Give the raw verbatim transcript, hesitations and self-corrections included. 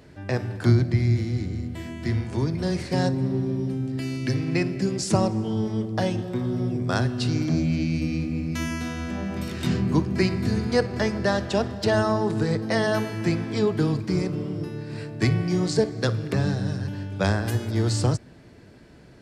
Em cứ đi tìm vui nơi khác, đừng nên thương xót anh mà chi. Cuộc tình thứ nhất anh đã chót trao về em, tình yêu đầu tiên, tình yêu rất đậm đà và nhiều xót.